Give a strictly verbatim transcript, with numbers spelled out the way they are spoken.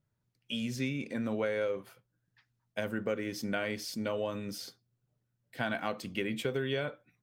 easy in the way of everybody's nice. No one's kind of out to get each other yet.